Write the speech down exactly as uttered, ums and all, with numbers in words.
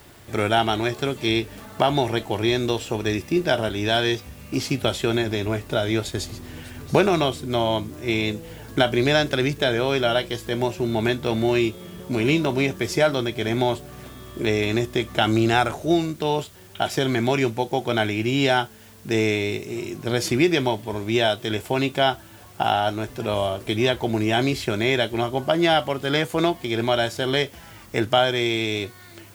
Programa nuestro que vamos recorriendo sobre distintas realidades y situaciones de nuestra diócesis. Bueno, nos, nos, eh, la primera entrevista de hoy, la verdad que estemos un momento muy, muy lindo, muy especial, donde queremos eh, en este caminar juntos, hacer memoria un poco con alegría, de, de recibir, digamos, por vía telefónica a nuestra querida comunidad misionera que nos acompaña por teléfono, que queremos agradecerle el padre